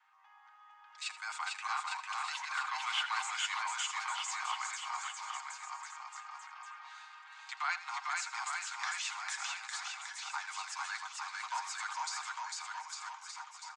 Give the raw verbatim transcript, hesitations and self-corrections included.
Ich entwerfe einen Plan, den ich wieder komme, schmeiße, schmeiße, schmeiße, Die beiden haben zuerst die Küche und eine Wanze weg, einen Raum zu vergrößern.